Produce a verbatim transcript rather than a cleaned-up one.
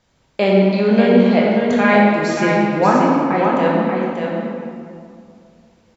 and Yunnan had tried to save one item